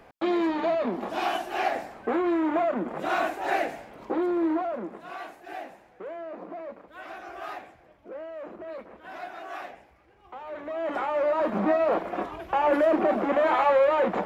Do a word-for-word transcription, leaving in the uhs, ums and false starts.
Our men, our rights, our men can deny our rights.